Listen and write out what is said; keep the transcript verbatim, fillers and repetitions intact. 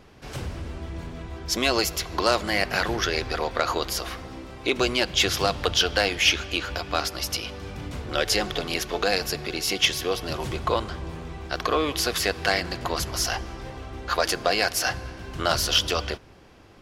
Смелость – главное оружие первопроходцев, ибо нет числа поджидающих их опасностей. Но тем, кто не испугается пересечь звездный Рубикон, откроются все тайны космоса. Хватит бояться, нас ждет и